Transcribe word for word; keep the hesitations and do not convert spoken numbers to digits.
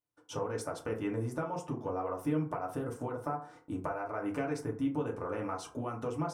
sobre esta especie. Necesitamos tu colaboración para hacer fuerza y para erradicar este tipo de problemas. Cuantos más